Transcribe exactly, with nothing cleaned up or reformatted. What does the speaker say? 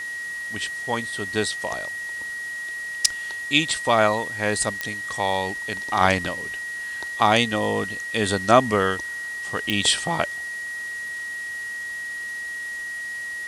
which points to this file. Each file has something called an inode. Inode is a number for each file.